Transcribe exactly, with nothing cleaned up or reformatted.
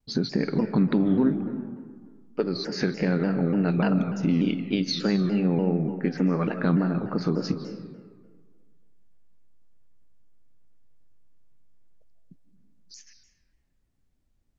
pues, este, o con tu Google puedes hacer que haga una alarma así y suene o que se mueva la cámara o cosas así.